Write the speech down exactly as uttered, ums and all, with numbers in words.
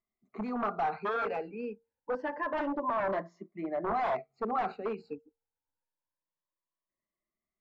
cria uma barreira ali, você acaba indo mal na disciplina, não é? Você não acha isso?